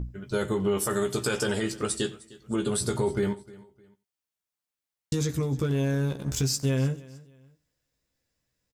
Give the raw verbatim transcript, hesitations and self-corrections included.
Kdyby to jako byl fakt jako to, to je ten hit, prostě kvůli tomu si to koupím. Řeknu úplně přesně.